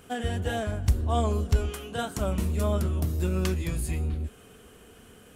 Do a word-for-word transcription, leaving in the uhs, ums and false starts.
Oldimda ham yorug'dir yuzing.